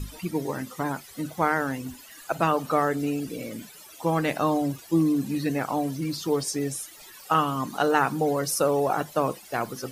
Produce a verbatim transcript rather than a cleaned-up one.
people were inquiring about gardening and growing their own food, using their own resources um, a lot more. So I thought that was a